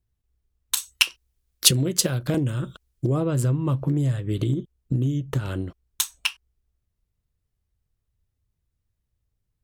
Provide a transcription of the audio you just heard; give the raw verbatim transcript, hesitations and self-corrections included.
kimwe kyakana wabazamu makumi abiri n'itaano.